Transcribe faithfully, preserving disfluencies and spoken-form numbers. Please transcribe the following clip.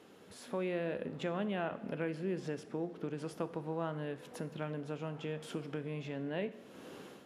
Swoje działania realizuje zespół, który został powołany w Centralnym Zarządzie Służby Więziennej.